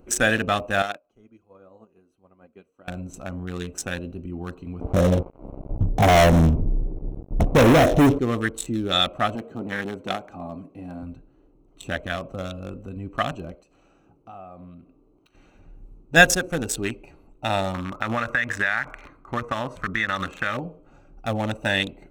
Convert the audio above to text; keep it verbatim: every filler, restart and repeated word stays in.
excited about that. Katie Hoyle is one of my good friends. I'm really excited to be working with her. Um, so yeah, please go over to uh, project co narrative dot com and check out the, the new project. Um, that's it for this week. Um, I want to thank Zach Korthals for being on the show. I want to thank